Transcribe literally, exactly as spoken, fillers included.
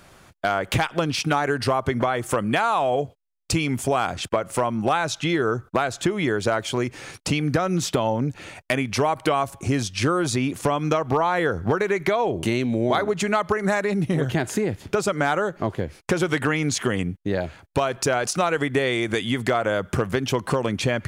Uh, Catlin Schneider dropping by from now Team Flash, but from last year, last two years actually, Team Dunstone, and he dropped off his jersey from the Briar. Where did it go? Game worn. Why would you not bring that in here? We can't see it. Doesn't matter. Okay. Because of the green screen. Yeah. But uh, it's not every day that you've got a provincial curling champion